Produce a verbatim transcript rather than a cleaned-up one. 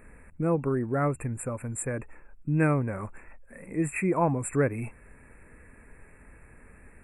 Melbury roused himself and said, "No, no. Is she almost ready?"